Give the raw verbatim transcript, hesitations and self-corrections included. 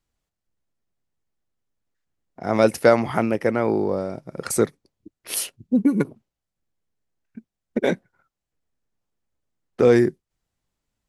عملت فيها محنك انا وخسرت. طيب.